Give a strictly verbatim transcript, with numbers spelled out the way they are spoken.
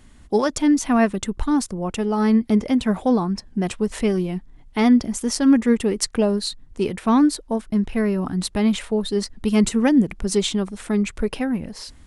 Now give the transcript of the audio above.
All attempts, however, to pass the waterline and enter Holland met with failure, and as the summer drew to its close, the advance of Imperial and Spanish forces began to render the position of the French precarious.